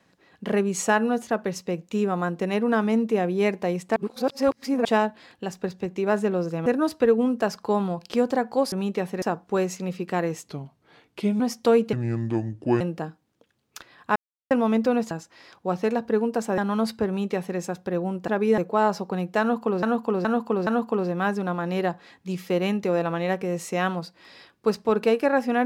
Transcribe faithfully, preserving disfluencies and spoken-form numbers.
revisar nuestra perspectiva, mantener una mente abierta y estar escuchar las perspectivas de los demás. Hacernos preguntas como, ¿qué otra cosa permite hacer eso? Puede significar esto. ¿Qué no estoy teniendo en cuenta? A veces el momento de nuestras o hacer las preguntas no nos permite hacer esas preguntas vida adecuadas o conectarnos con los, con, los, con, los, con los demás de una manera diferente o de la manera que deseamos. Pues porque hay que reaccionar